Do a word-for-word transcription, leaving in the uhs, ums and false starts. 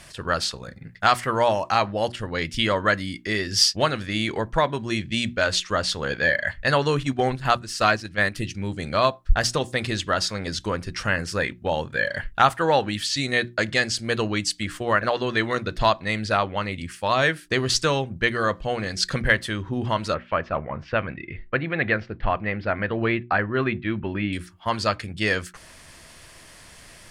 to wrestling. After all, at welterweight, he already is one of the, or probably the best wrestler there. And although he won't have the size advantage moving up, I still think his wrestling is going to translate well there. After all, we've seen it against middleweights before, and although they weren't the top names at one eighty-five, they were still bigger opponents compared to who Khamzat fights at one seventy. But even against the top names at middleweight, I really do believe Khamzat can give